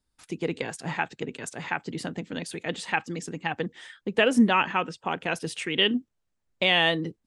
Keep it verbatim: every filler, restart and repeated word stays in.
to get a guest. I have to get a guest. I have to do something for next week. I just have to make something happen. Like, that is not how this podcast is treated. And